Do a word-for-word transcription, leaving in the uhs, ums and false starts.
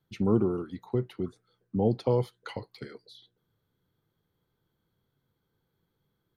murderer equipped with Molotov cocktails.